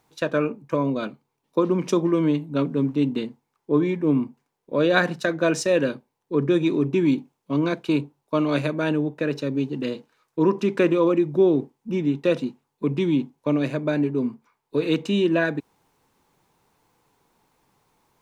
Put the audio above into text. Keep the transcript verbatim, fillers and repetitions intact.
catal tongal ko ɗum cohlumi ngam ɗum didde o wi ɗum o yahri caggal seeɗa o dogi o diwi o ŋakki kono o heɓani wukkere cabiji ɗe o rutti kadi o waɗi goo ɗiɗi tati o diwi kono o heɓani ɗum o eti laabi